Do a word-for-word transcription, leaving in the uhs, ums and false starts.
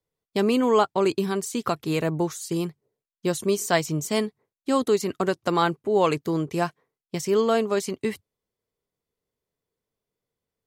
Ja minulla oli ihan sikakiire bussiin. Jos missaisin sen, joutuisin odottamaan puoli tuntia, ja silloin voisin yhtä